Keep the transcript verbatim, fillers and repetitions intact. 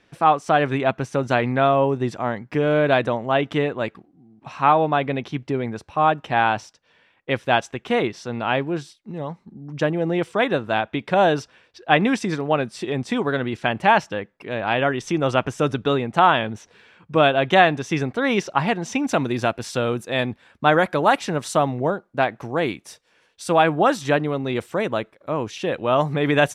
if outside of the episodes I know these aren't good, I don't like it, like, how am I going to keep doing this podcast if that's the case? And I was, you know, genuinely afraid of that because I knew season one and two, and two were going to be fantastic. I'd already seen those episodes a billion times. But again, to season three, I hadn't seen some of these episodes, and my recollection of some weren't that great. So I was genuinely afraid, like, oh shit, well, maybe that's